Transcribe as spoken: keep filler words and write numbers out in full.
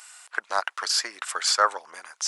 could not proceed for several minutes.